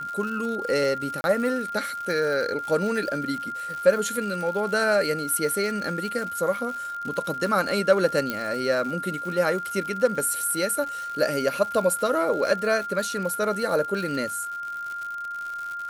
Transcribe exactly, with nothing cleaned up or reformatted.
كله بيتعامل تحت القانون الامريكي. فانا بشوف ان الموضوع ده يعني سياسيا امريكا بصراحه متقدمه عن اي دوله تانية. هي ممكن يكون ليها عيوب كتير جدا، بس في السياسه لا، هي حاطه مسطره وقادره تمشي المسطره دي على كل الناس.